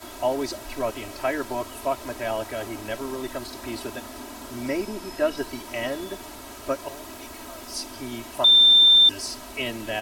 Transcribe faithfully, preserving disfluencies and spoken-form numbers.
always throughout the entire book, fuck Metallica. He never really comes to peace with it. Maybe he does at the end, but only because he finds in that